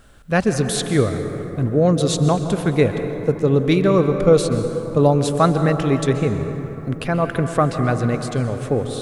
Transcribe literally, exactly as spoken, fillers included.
That is obscure and warns us not to forget that the libido of a person belongs fundamentally to him and cannot confront him as an external force.